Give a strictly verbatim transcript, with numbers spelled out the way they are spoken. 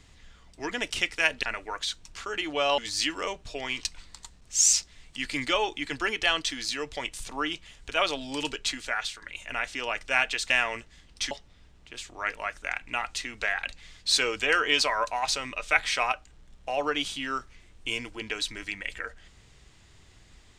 We're going to kick that down. It works pretty well. zero point You can go, you can bring it down to zero point three, but that was a little bit too fast for me, and I feel like that just down to just right like that. Not too bad. So there is our awesome effect shot already here in Windows Movie Maker.